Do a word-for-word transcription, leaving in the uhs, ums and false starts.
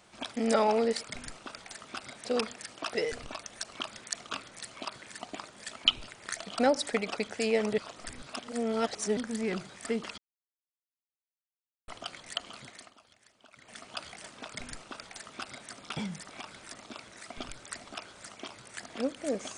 No, this stupid. It melts pretty quickly and it's a big. Yes.